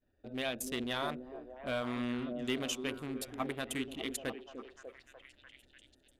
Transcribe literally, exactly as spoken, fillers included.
mehr als zehn Jahren. Ähm, dementsprechend habe ich natürlich die Expert